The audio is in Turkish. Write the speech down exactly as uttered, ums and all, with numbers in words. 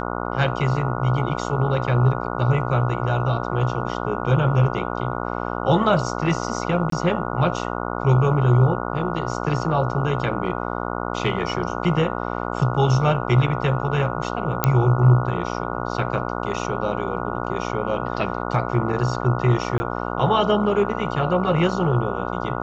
herkesin ligin ilk sonuna kendini daha yukarıda ileride atmaya çalıştığı dönemlere denk geliyor. Onlar stressizken biz hem maç programıyla yoğun hem de stresin altındayken bir şey yaşıyoruz. Bir de futbolcular belli bir tempoda yapmışlar ama bir yorgunluk da yaşıyorlar. Sakatlık yaşıyorlar, yorgunluk yaşıyorlar. Tabii. Takvimleri sıkıntı yaşıyor. Ama adamlar öyle değil ki. Adamlar yazın oynuyorlar ligi.